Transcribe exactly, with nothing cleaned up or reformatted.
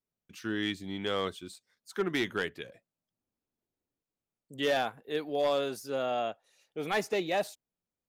the trees, and you know it's just it's going to be a great day. Yeah, it was. Uh, it was a nice day yesterday.